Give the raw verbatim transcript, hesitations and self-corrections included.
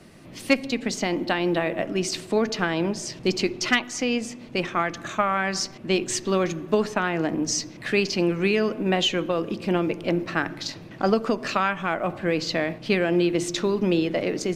fifty percent dined out at least four times. They took taxis, they hired cars, they explored both islands, creating real measurable economic impact. A local car hire operator here on Nevis told me that it was